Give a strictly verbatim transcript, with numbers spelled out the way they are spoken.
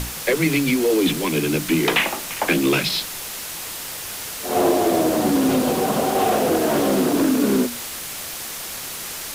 Everything you always wanted in a beer, and less.